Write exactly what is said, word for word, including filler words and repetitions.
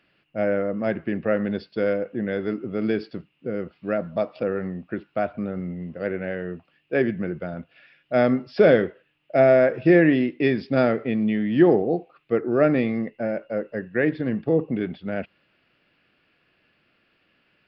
uh, might have been Prime Minister, you know, the, the list of, of Rab Butler and Chris Patten and, I don't know, David Miliband. Um, so uh, here he is now in New York, but running a, a, a great and important international